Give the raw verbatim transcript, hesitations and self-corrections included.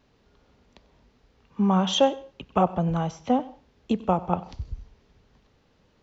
маша и папа настя и папа